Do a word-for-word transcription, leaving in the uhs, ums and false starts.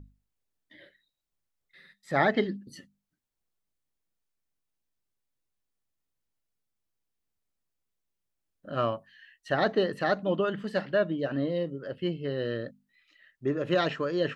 ساعات ال... اه ساعات ساعات موضوع الفسح ده بي يعني ايه بيبقى فيه بيبقى فيه عشوائية